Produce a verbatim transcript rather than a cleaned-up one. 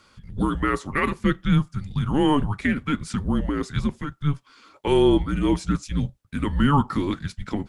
wearing masks were not effective. Then later on, recanted that and said wearing masks is effective. Um, and obviously that's, you know, in America, it's become a